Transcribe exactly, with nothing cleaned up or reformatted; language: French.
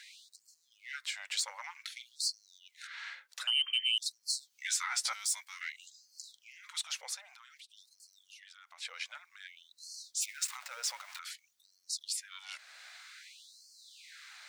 Tu, tu sens vraiment une très très mais ça reste sympa, oui. Tout ce que je pensais, mine de rien, je lisais la partie originale, mais c'est extra intéressant comme taf. C'est, c'est,